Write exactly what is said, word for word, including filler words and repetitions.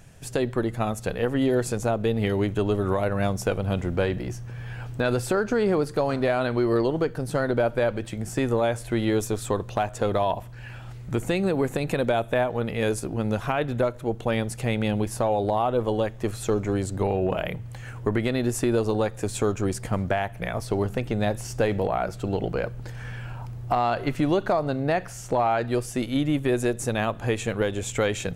Stayed pretty constant. Every year since I've been here, we've delivered right around seven hundred babies. Now the surgery was going down and we were a little bit concerned about that, but you can see the last three years have sort of plateaued off. The thing that we're thinking about that one is when the high deductible plans came in, we saw a lot of elective surgeries go away. We're beginning to see those elective surgeries come back now, so we're thinking that's stabilized a little bit. Uh, if you look on the next slide, you'll see E D visits and outpatient registration.